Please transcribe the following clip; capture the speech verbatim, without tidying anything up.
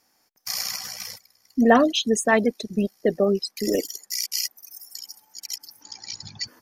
Blanche decided to beat the boys to it.